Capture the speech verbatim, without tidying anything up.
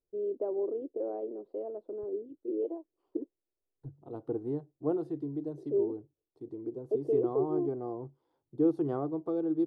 y te aburrís, te vas, no sé, a la zona V I P y era. A las perdidas. Bueno, si te invitan, sí, sí. pues bueno. Si te invitan, sí. Es si no, eso, yo no. Yo soñaba con pagar el V I P